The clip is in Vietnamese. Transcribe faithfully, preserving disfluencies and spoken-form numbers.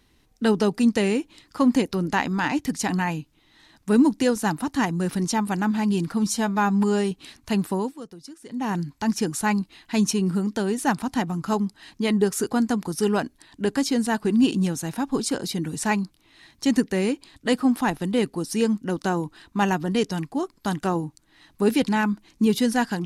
Đầu tàu kinh tế không thể tồn tại mãi thực trạng này. Với mục tiêu giảm phát thải mười phần trăm vào năm hai nghìn không trăm ba mươi, thành phố vừa tổ chức diễn đàn Tăng trưởng xanh, hành trình hướng tới giảm phát thải bằng không, nhận được sự quan tâm của dư luận, được các chuyên gia khuyến nghị nhiều giải pháp hỗ trợ chuyển đổi xanh. Trên thực tế, đây không phải vấn đề của riêng đầu tàu mà là vấn đề toàn quốc, toàn cầu. Với Việt Nam, nhiều chuyên gia khẳng định